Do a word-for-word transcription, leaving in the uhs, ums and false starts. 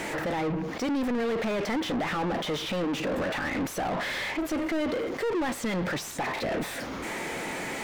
that I didn't even really pay attention to how much has changed over time. So it's a good, good lesson in perspective.